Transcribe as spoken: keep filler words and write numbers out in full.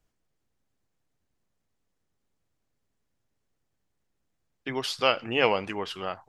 帝国时代，你也玩帝国时代？